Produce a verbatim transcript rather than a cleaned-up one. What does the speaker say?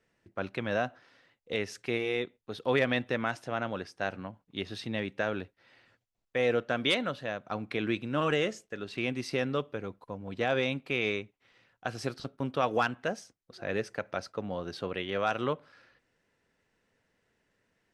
principal que me da es que, pues obviamente más te van a molestar, ¿no? Y eso es inevitable. Pero también, o sea, aunque lo ignores, te lo siguen diciendo, pero como ya ven que hasta cierto punto aguantas, o sea, eres capaz como de sobrellevarlo,